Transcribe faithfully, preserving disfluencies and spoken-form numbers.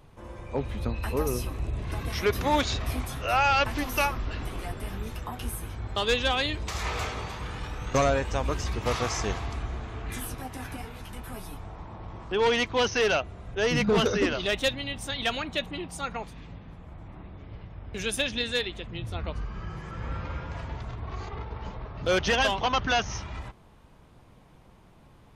Oh putain, oh là là. Je le pousse. Ah putain. Attendez, j'arrive. Dans la letterbox, il peut pas passer. C'est bon, il est coincé là. Là, il est coincé là. Il a quatre minutes cinq, il a moins de quatre minutes cinquante. Je sais, je les ai les quatre minutes cinquante. Euh, Jeren, prends ma place.